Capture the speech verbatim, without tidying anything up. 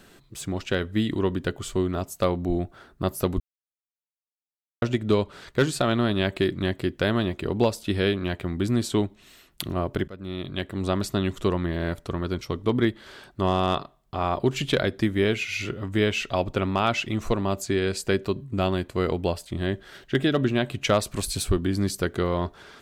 si môžete aj vy urobiť takú svoju nadstavbu, nadstavbu. Každý, kto, každý sa venuje nejakej, nejakej téme, nejakej oblasti, hej, nejakému biznisu, prípadne nejakému zamestnaniu, v ktorom je, v ktorom je ten človek dobrý. No a, a určite aj ty vieš, vieš, alebo teda máš informácie z tejto danej tvojej oblasti, hej. Čiže keď robíš nejaký čas proste svoj biznis, tak